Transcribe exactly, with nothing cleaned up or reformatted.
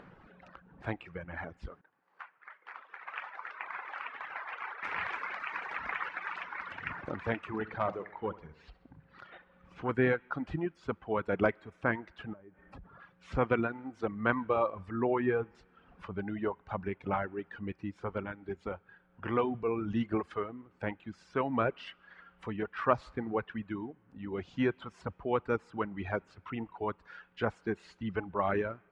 Thank you, Werner Herzog. And thank you, Ricardo Cortes. For their continued support, I'd like to thank tonight Sutherland's a member of Lawyers for the New York Public Library Committee. Sutherland is a global legal firm. Thank you so much for your trust in what we do. You were here to support us when we had Supreme Court Justice Stephen Breyer